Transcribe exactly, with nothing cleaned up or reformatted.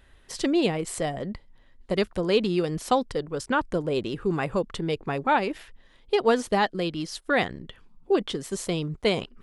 To me I said, that if the lady you insulted was not the lady whom I hoped to make my wife, it was that lady's friend, which is the same thing.